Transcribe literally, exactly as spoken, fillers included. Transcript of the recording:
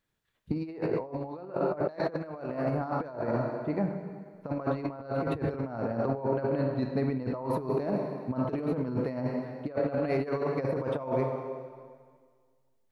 कि ये मुगल अटैक करने वाले हैं, यहाँ पे आ रहे हैं, ठीक है, संभाजी महाराज के क्षेत्र में आ रहे हैं, तो वो अपने अपने जितने भी नेताओं से होते हैं, मंत्रियों से मिलते हैं कि अपने अपने एरिया को कैसे बचाओगे।